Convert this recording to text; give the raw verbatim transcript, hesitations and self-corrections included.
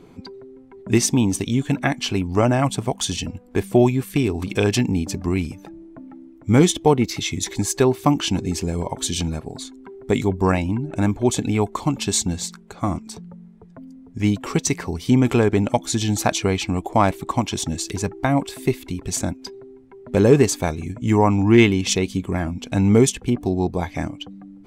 This means that you can actually run out of oxygen before you feel the urgent need to breathe. Most body tissues can still function at these lower oxygen levels, but your brain, and importantly your consciousness, can't. The critical hemoglobin oxygen saturation required for consciousness is about fifty percent. Below this value, you're on really shaky ground, and most people will black out.